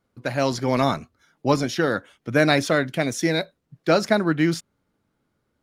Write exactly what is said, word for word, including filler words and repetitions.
what the hell's going on. Wasn't sure. But then I started kind of seeing it. Does kind of reduce